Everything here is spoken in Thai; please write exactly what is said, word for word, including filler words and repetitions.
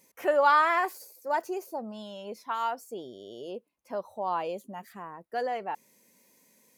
คือว่าว่าที่สามีชอบสี turquoise นะคะก็เลยแบบ